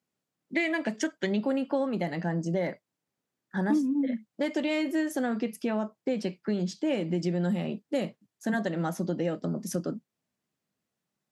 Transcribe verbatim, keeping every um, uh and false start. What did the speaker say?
で、なんかちょっとニコニコみたいな感じで話して、うんうん、で、とりあえずその受付終わってチェックインして、で、自分の部屋行って、その後にまあ外出ようと思って外